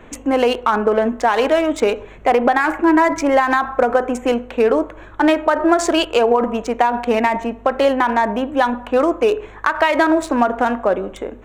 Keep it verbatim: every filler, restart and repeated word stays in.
ને લઈ આંદોલન ચાલી રહ્યું છે ત્યારે બનાસકાંઠા જિલ્લાના પ્રગતિશીલ ખેડૂત અને પદ્મશ્રી એવોર્ડ વિજેતા ઘેનાજી પટેલ નામના દિવ્યાંગ ખેડૂતે આ કાયદાનું સમર્થન કર્યું છે।